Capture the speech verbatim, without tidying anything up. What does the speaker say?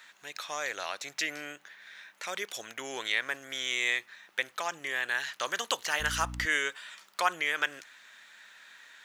ไม่ค่อยเหรอจริงๆเท่าที่ผมดูอย่างเงี้ยมันมีเป็นก้อนเนื้อนะแต่ไม่ต้องตกใจนะครับคือก้อนเนื้อมัน